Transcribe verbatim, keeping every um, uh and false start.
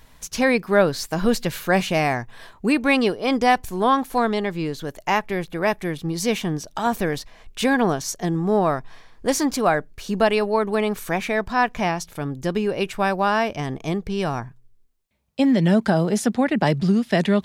It's Terry Gross, the host of Fresh Air. We bring you in-depth, long-form interviews with actors, directors, musicians, authors, journalists, and more. Listen to our Peabody Award-winning Fresh Air podcast from W H Y Y and N P R. In the NoCo is supported by Blue Federal